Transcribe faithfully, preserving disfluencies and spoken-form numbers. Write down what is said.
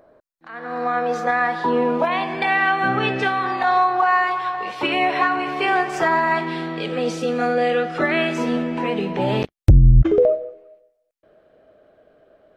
I know mommy's not here right now, and we don't know why. We fear how we feel inside. It may seem a little crazy, pretty babe.